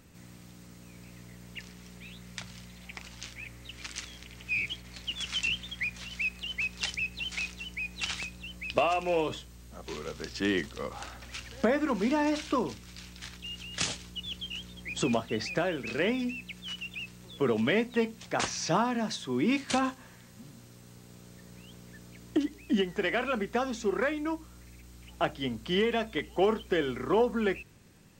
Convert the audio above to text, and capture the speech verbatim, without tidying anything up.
¡Vamos! Apúrate, chico. Pedro, mira esto. Su Majestad el Rey promete casar a su hija y, y entregar la mitad de su reino a quien quiera que corte el roble